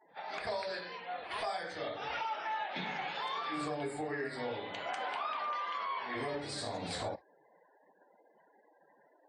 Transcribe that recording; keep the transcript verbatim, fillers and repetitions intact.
He called it Fire Truck. He was only four years old. He wrote the song. It's called